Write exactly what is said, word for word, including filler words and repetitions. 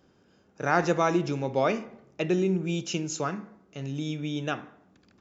Rajabali Jumabhoy Adelene Wee Chin Suan and Lee Wee Nam